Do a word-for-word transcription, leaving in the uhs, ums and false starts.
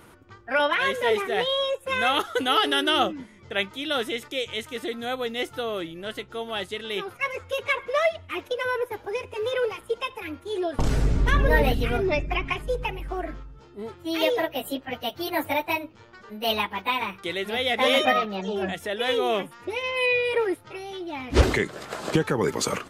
¡Robando ahí está, ahí está. la mesa! No, no, no, no. Tranquilos, es que es que soy nuevo en esto y no sé cómo hacerle. ¿No sabes qué, Carploy? Aquí no vamos a poder tener una cita tranquilos. Vamos no, a nuestra casita mejor. Sí, Ay. yo creo que sí, porque aquí nos tratan de la patada. Que les vaya bien. Hasta luego. Cero estrellas. ¿Qué? ¿Qué acaba de pasar?